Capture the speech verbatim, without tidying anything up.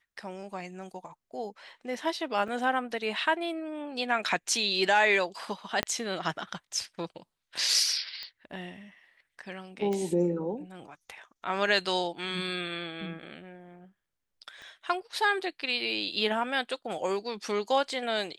경우가 있는 것 같고, 근데 사실 많은 사람들이 한인이랑 같이 일하려고 하지는 않아가지고, 예, 그런 게 어, 있, 왜요? 있는 것 같아요. 아무래도, 음, 음, 한국 사람들끼리 일하면 조금 얼굴 붉어지는